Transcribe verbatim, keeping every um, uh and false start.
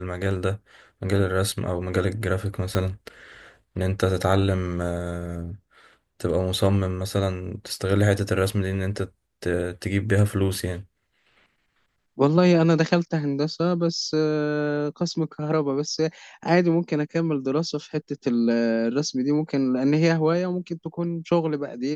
المجال ده، مجال الرسم او مجال الجرافيك مثلا، ان انت تتعلم آه، تبقى مصمم مثلا، تستغل حتة الرسم دي ان انت ت- تجيب بيها فلوس يعني. والله انا دخلت هندسة بس آه، قسم كهرباء بس. عادي ممكن اكمل دراسة في حتة ال- الرسم دي، ممكن لان هي هواية وممكن تكون شغل بعدين.